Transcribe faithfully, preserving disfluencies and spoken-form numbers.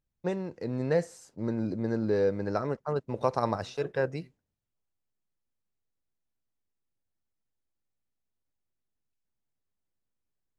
من ان الناس من من ال- من اللي عملت عملت مقاطعه مع الشركه دي.